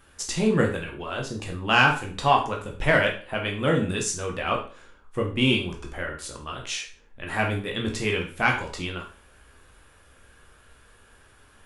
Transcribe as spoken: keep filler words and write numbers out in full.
It's tamer than it was, and can laugh and talk like the parrot, having learned this, no doubt, from being with the parrot so much, and having the imitative faculty in a